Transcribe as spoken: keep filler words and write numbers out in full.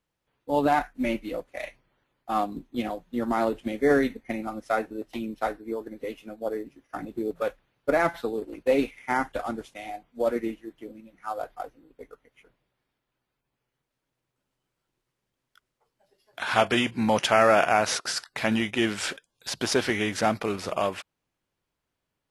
well, that may be okay. Um, you know, your mileage may vary depending on the size of the team, size of the organization, and what it is you're trying to do. But, but absolutely, they have to understand what it is you're doing and how that ties into the bigger picture. Habib Motara asks, can you give specific examples of